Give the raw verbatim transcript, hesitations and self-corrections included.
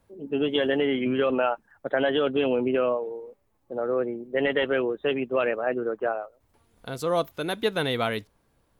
သူတို့ကျလက်နေယူပြီးတော့မှဌာနချုပ်အတွင်းဝင်ပြီးတော့ကျွန်တော်တို့ဒီလက်နေတိုက်ဘက်ကိုဆက်ပြီးသွားတယ်ဗျအဲ့လိုတော့ကြားတာအဲဆိုတော့တနက်ပြက်တန်နေပါလေ